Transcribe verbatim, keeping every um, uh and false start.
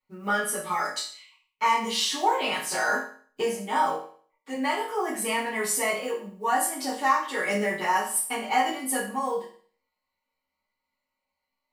months apart? And the short answer is no. The medical examiner said it wasn't a factor in their deaths, and evidence of mold